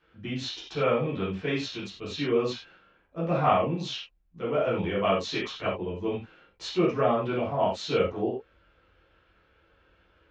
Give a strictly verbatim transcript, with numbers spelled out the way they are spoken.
The beast turned and faced its pursuers, and the hounds, there were only about six couple of them, stood round in a half-circle.